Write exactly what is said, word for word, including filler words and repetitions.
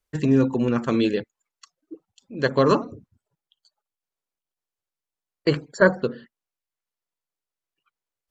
definido como una familia. ¿De acuerdo? Exacto.